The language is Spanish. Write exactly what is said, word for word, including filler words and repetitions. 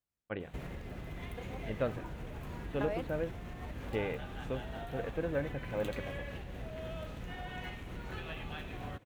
María. Entonces, A solo tú ver. sabes que tú, tú eres la única que sabe lo que pasó.